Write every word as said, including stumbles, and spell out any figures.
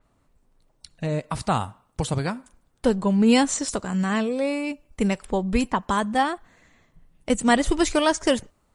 Ε, αυτά. Πώς τα πήγα? Το εγκομίασες στο κανάλι, την εκπομπή, τα πάντα. Έτσι, μ' αρέσει που είπες κιόλας, ξέρεις,